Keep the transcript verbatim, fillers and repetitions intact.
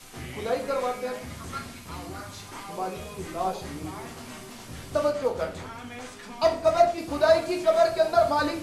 खुदाई करवाते हैं, हमारी लाश नहीं। तवज्जो कर, अब कब्र की खुदाई की, कब्र के अंदर मालिक